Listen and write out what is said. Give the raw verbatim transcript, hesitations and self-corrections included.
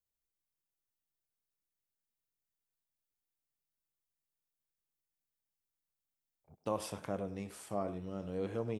Nossa, cara, nem fale, mano. Eu realmente